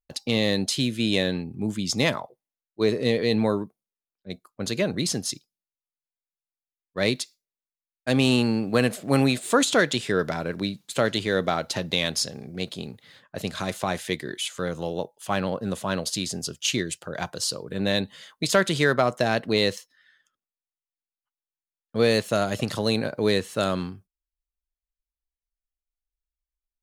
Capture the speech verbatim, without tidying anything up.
in T V and movies now, with in more like once again recency, right? I mean, when it when we first started to hear about it, we started to hear about Ted Danson making, I think, high five figures for the final in the final seasons of Cheers per episode, and then we start to hear about that with with uh, I think Helena with um,